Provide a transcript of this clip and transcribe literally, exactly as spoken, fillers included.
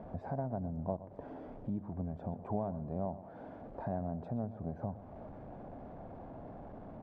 살아가는 것, 이 부분을 저, 좋아하는데요. 다양한 채널 속에서